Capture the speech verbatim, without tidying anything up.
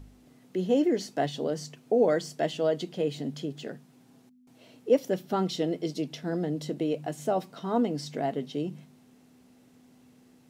behavior specialist, or special education teacher. If the function is determined to be a self-calming strategy,